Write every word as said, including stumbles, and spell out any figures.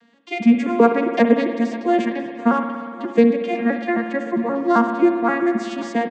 Teacher weapon evident displeasure is prompt to vindicate her character for more lofty requirements, she said.